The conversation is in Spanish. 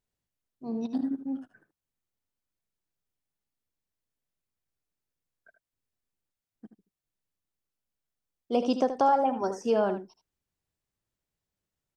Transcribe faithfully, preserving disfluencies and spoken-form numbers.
Mm. Le quito toda la emoción.